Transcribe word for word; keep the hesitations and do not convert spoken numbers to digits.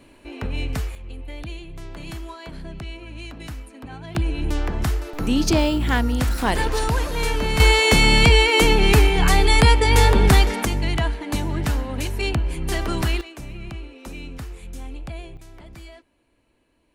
دی جی حمید خارج.